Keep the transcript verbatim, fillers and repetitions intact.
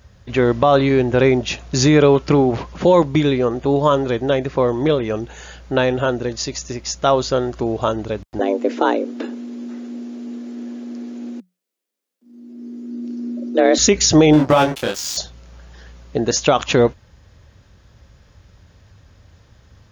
Major value in the range zero through four billion two hundred ninety-four million nine hundred sixty-six thousand two hundred ninety-five. There are six main branches in the structure of